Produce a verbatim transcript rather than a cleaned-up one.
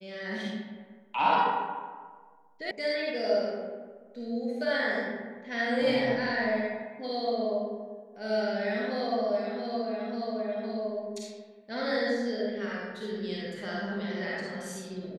恋爱。啊？对，跟那个毒贩谈恋哦爱，然后呃，然后然后然后然后然后呢，就是他就是你也猜到他后面还染上了吸毒。